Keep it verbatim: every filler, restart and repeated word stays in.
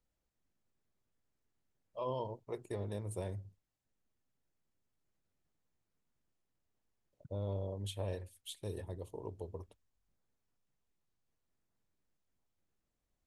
اه افريقيا مليانة زعيم. آه مش عارف، مش لاقي حاجة في اوروبا برضه.